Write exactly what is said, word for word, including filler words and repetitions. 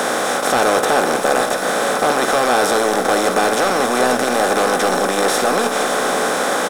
فراتر میبرد. آمریکا و اعضای اروپایی برجام میگویند این اقدام جمهوری اسلامی